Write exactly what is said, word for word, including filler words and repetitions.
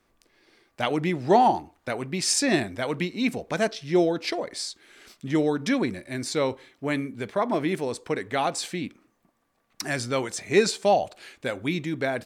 That would be wrong. That would be sin. That would be evil. But that's your choice. You're doing it. And so when the problem of evil is put at God's feet, as though it's his fault that we do bad